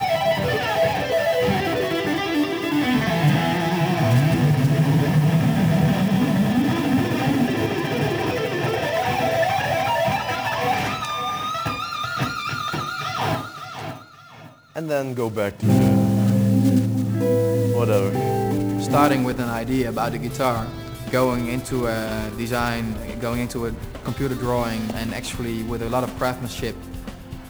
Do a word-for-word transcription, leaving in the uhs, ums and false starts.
And then go back to the whatever. Starting with an idea about the guitar, going into a design, going into a computer drawing, and actually with a lot of craftsmanship,